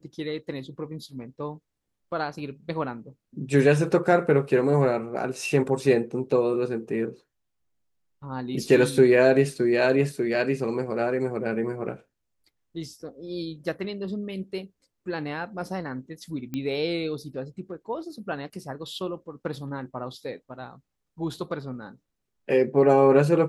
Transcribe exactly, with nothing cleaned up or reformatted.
quiere tener su propio instrumento para seguir mejorando. Yo ya sé tocar, pero quiero mejorar al cien por ciento en todos los sentidos. Ah, Y listo, quiero y estudiar y estudiar y estudiar y solo mejorar y mejorar y mejorar. listo. Y ya teniendo eso en mente, ¿planea más adelante subir videos y todo ese tipo de cosas o planea que sea algo solo por personal para usted, para gusto personal? Eh, por ahora solo